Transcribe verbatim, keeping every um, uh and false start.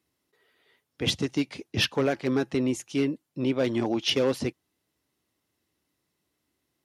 Bestetik, eskolak ematen nizkien ni baino gutxiago zekiten.